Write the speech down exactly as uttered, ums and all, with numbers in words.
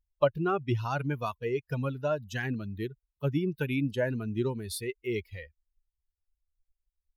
پٹنہ، بہار میں واقع کملدہ جین مندر قدیم ترین جین مندروں میں سے ایک ہے۔